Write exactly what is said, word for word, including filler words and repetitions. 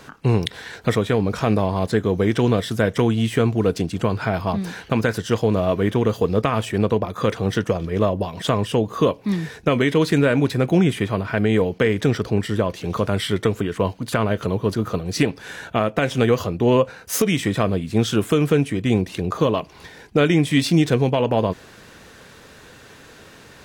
嗯，那首先我们看到哈，这个维州呢是在周一宣布了紧急状态哈。嗯、那么在此之后呢，维州的混合大学呢都把课程是转为了网上授课。嗯，那维州现在目前的公立学校呢还没有被正式通知要停课，但是政府也说将来可能会有这个可能性啊、呃。但是呢，有很多私立学校呢已经是纷纷决定停课了。那另据悉尼晨风报的报道。